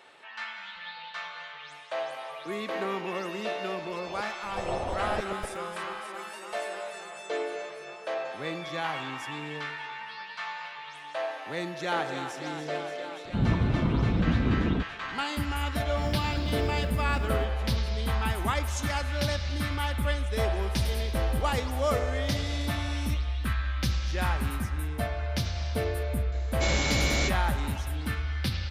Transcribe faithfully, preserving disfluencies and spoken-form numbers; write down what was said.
Weep no more, weep no more, why are you crying so? When Jah is here, when Jah is here. My mother don't want me, my father refused me, my wife she has left me, my friends they won't see me. Why worry? Jah is here.